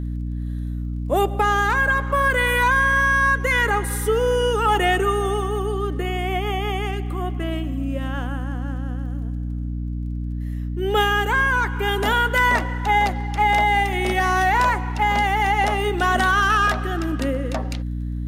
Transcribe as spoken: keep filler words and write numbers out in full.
O para porea dera su oreru de cobeia Maracanã de e e e e Maracanã de